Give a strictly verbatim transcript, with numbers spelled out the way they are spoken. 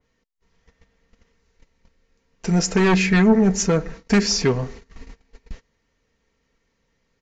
Ты настоящая умница, ты все.